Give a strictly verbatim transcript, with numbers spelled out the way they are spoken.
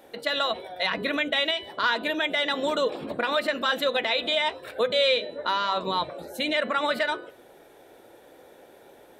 చర్చల్లో అగ్రిమెంట్ అయినాయి. ఆ అగ్రిమెంట్ అయిన మూడు ప్రమోషన్ పాలసీ, ఒకటి ఐటీఐ, ఒకటి సీనియర్ ప్రమోషన్,